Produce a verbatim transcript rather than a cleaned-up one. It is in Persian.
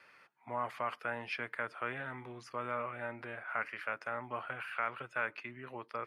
موفق‌ترین شرکت‌های امروز و در آینده حقیقتاً راه خلق ترکیبی قدرت